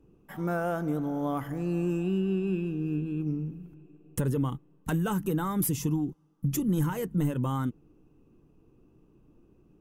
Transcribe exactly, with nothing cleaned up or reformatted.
तर्जमा, अल्लाह के नाम से शुरू जो निहायत मेहरबान